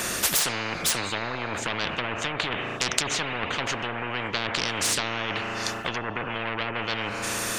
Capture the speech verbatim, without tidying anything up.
some some volume from it, but I think it, it gets him more comfortable moving back inside a little bit more rather than